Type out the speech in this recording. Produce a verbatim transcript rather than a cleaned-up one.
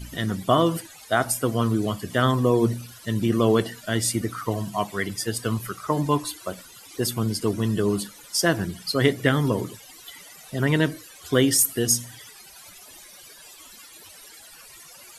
and above, that's the one we want to download. And below it, I see the Chrome operating system for Chromebooks, but this one is the Windows seven. So I hit download. And I'm going to place this